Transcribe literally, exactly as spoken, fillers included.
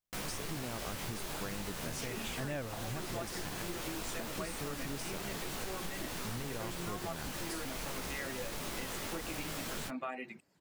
sending out on his branded message. I know, I have to listen. Stuck his sword to his side and made off toward the mountains. It's quick and easy for somebody to